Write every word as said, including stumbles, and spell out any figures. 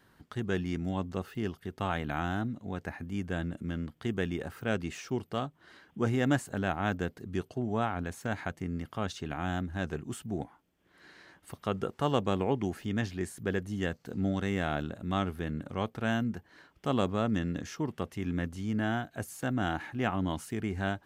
قبل موظفي القطاع العام وتحديدا من قبل أفراد الشرطة، وهي مسألة عادت بقوة على ساحة النقاش العام هذا الأسبوع. فقد طلب العضو في مجلس بلدية مونريال مارفين روتراند طلب من شرطة المدينة السماح لعناصرها